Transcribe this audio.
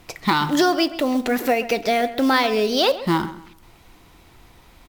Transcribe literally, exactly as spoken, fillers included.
हाँ. जो भी तुम प्रेफर करते हो तुम्हारे लिए. हाँ.